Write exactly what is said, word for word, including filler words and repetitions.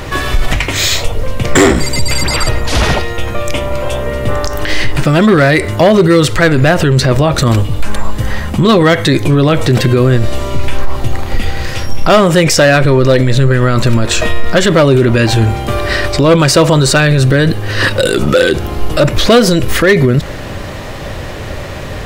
If I remember right, all the girls' private bathrooms have locks on them. I'm a little reluctant to go in. I don't think Sayaka would like me snooping around too much. I should probably go to bed soon. So I lowered myself onto Sayaka's bed. Uh, a pleasant fragrance